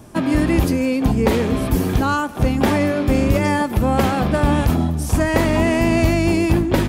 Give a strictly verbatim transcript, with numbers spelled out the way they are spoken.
Beauty teen years, nothing will be ever the same.